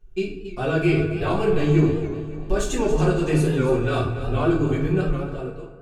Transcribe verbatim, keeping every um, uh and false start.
అలాగే డామన్ డయ్యూ పశ్చిమ భారతదేశంలో ఉన్న నాలుగు విభిన్న ప్రాంతాలతో